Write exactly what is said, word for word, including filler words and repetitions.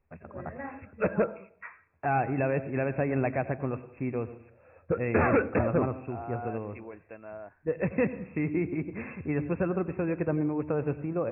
Ah, y la ves, y la ves ahí en la casa con los chiros, eh, con las manos sucias de los... Ah, sí, vuelta nada. Sí, y después el otro episodio que también me gusta de ese estilo